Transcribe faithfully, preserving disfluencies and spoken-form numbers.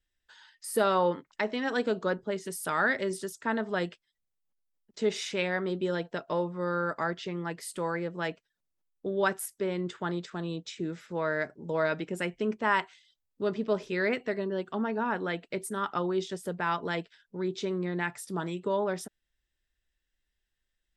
So I think that like a good place to start is just kind of like to share maybe like the overarching like story of like what's been twenty twenty-two for Laura, because I think that when people hear it, they're going to be like, oh my God, like it's not always just about like reaching your next money goal or something.